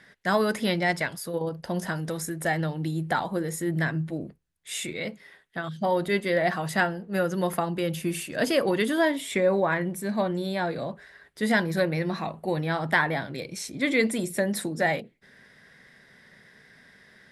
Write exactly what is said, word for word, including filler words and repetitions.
然后我又听人家讲说，通常都是在那种离岛或者是南部学，然后我就觉得好像没有这么方便去学，而且我觉得就算学完之后，你也要有，就像你说也没那么好过，你要有大量练习，就觉得自己身处在